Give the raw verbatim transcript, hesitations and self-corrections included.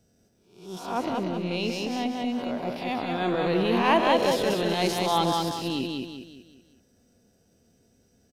Mason, I think, or I can't remember, but he had like a sort of a nice long ski.